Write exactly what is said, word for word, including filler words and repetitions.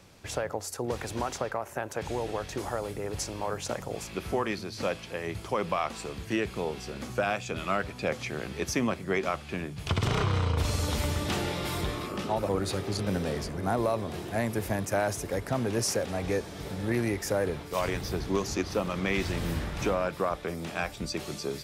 motorcycles to look as much like authentic World War Two Harley-Davidson motorcycles. The forties is such a toy box of vehicles and fashion and architecture, and it seemed like a great opportunity. All the motorcycles have been amazing, and I love them. I think they're fantastic. I come to this set and I get really excited. The audiences will see some amazing, jaw-dropping action sequences.